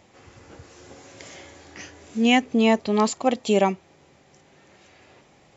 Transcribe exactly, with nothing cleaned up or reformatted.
нет нет у нас квартира